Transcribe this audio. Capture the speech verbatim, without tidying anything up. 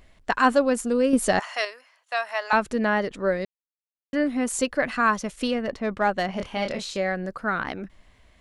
The other was Louisa, who, though her love denied it room, had in her secret heart a fear that her brother had had a share in the crime.